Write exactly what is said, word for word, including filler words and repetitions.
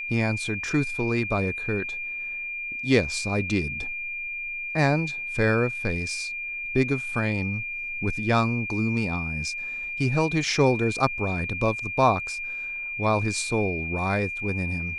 he answered truthfully by a curt, "Yes, I did." And, fair of face, big of frame, with young, gloomy eyes, he held his shoulders upright above the box, while his soul writhed within him.